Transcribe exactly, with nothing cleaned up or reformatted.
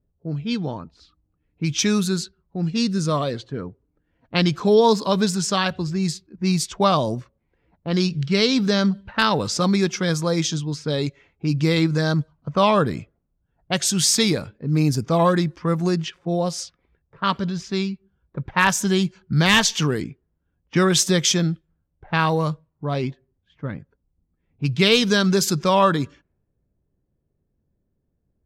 whom he wants. He chooses whom he desires to. And he calls of his disciples these, these twelve, and he gave them power. Some of your translations will say he gave them authority. Exousia, it means authority, privilege, force, competency, capacity, mastery, jurisdiction, power, right, strength. He gave them this authority